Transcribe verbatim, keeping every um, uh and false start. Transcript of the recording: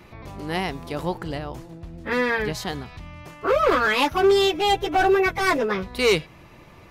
Ναι, κι εγώ κλαίω. Α. Για σένα. Ω, έχω μια ιδέα τι μπορούμε να κάνουμε. Τι?